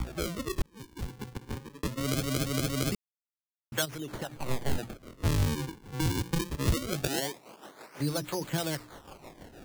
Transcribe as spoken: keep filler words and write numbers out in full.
Doesn't accept the electoral counter